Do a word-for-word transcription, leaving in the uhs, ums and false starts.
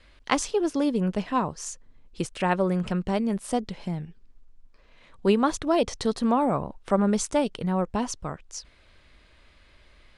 As he was leaving the house, his traveling companion said to him, "We must wait till tomorrow from a mistake in our passports."